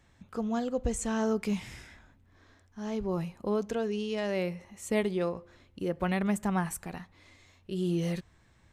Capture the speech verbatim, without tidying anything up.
como algo pesado que... Ahí voy, otro día de ser yo y de ponerme esta máscara y de